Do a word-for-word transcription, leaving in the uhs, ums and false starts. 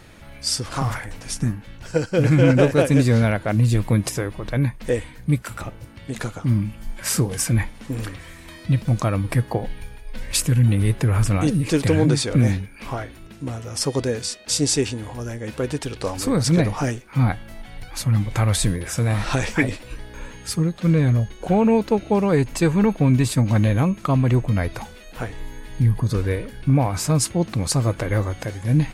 すごいですね、はい、ろくがつにじゅうしちにちからにじゅうくにちということでね、ええ、みっかかんみっかかん、うん、すごいですね、うん、日本からも結構してる人間行ってるはずなんで、ね、行ってると思うんですよね、うん、はい、まだそこで新製品の話題がいっぱい出てるとは思うんですけど、そうですね、はい、はい、それも楽しみですね、はいはい、それとね、あのこのところ エイチエフ のコンディションがねなんかあんまり良くないと、はい、いうことで、まあサンスポットも下がったり上がったりでね、